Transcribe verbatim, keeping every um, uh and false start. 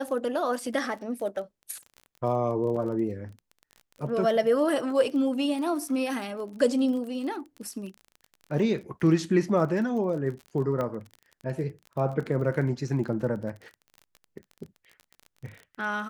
Photo लो और सीधा हाथ में फोटो। हाँ वो वाला भी है अब वो तो। वाला भी वो है, वो एक मूवी है ना उसमें है, वो गजनी मूवी है ना उसमें। अरे टूरिस्ट प्लेस में आते हैं ना वो वाले फोटोग्राफर, ऐसे हाथ पे कैमरा का नीचे से निकलता रहता है। हाँ